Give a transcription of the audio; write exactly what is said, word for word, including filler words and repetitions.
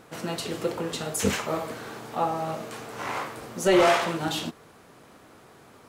Начали подключаться к а, заявкам нашим.